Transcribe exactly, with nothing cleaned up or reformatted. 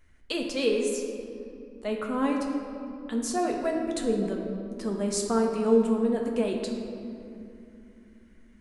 "It is," they cried, and so it went between them till they spied the old woman at the gate.